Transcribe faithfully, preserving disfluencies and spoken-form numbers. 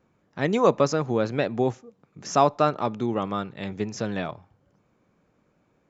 I knew a person who has met both Sultan Abdul Rahman and Vincent Leow